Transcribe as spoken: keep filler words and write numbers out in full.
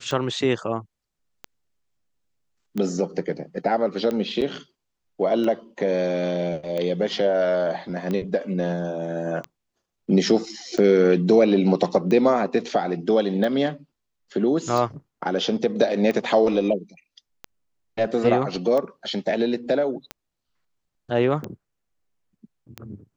في شرم الشيخ، اه. بالظبط كده، اتعمل في شرم الشيخ. وقال لك آه، يا باشا احنا هنبدأ ن- نشوف آه، الدول المتقدمة هتدفع للدول النامية فلوس اه. علشان تبدأ ان هي تتحول للأخضر، هي تزرع ايوه. أشجار عشان تقلل التلوث. ايوه.